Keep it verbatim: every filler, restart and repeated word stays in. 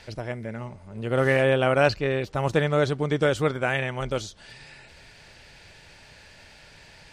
Esta gente, ¿no? Yo creo que la verdad es que estamos teniendo ese puntito de suerte también en momentos